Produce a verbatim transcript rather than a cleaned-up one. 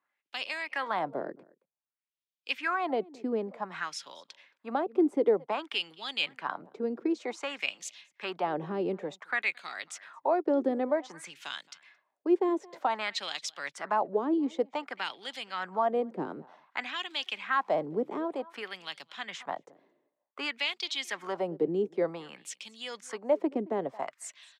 by Erica Lamberg. If you're in a two-income household, you might consider banking one income to increase your savings, pay down high-interest credit cards, or build an emergency fund. We've asked financial experts about why you should think about living on one income and how to make it happen without it feeling like a punishment. The advantages of living beneath your means can yield significant benefits,